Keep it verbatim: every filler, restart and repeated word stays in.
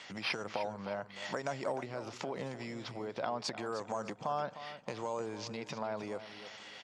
Be sure to follow him there. Right now he already has the full interviews with Alan Segura of Martin DuPont, as well as Nathan Lively of